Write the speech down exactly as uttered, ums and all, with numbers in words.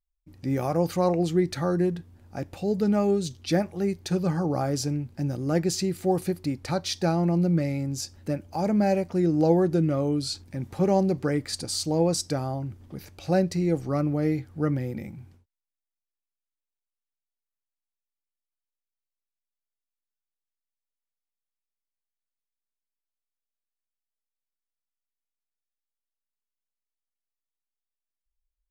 The auto throttle's retarded. I pulled the nose gently to the horizon, and the Legacy four fifty touched down on the mains, then automatically lowered the nose and put on the brakes to slow us down with plenty of runway remaining.